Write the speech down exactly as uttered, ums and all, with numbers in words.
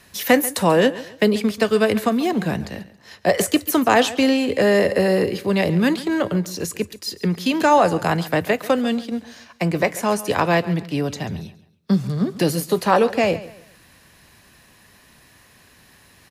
Ich fände es toll, wenn ich mich darüber informieren könnte. Es gibt zum Beispiel, äh, ich wohne ja in München und es gibt im Chiemgau, also gar nicht weit weg von München, ein Gewächshaus, die arbeiten mit Geothermie. Mhm. Das ist total okay.